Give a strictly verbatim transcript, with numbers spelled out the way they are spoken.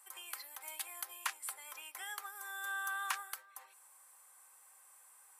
హృదయమే సరిగమా